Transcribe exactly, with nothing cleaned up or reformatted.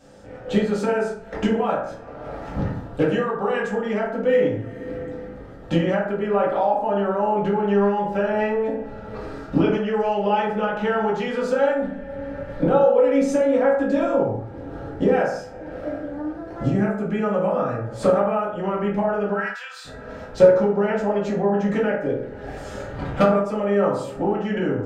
Jesus says, do what? If you're a branch, where do you have to be? Do you have to be like off on your own, doing your own thing, living your own life, not caring what Jesus said? No, what did he say you have to do? Yes, you have to be on the vine. So how about, you want to be part of the branches? Is that a cool branch? Why don't you, where would you connect it? How about somebody else? What would you do?